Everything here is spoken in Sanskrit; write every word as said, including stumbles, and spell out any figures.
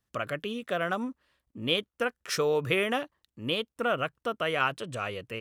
प्रकटीकरणं नेत्रक्षोभेण नेत्ररक्ततया च जायते।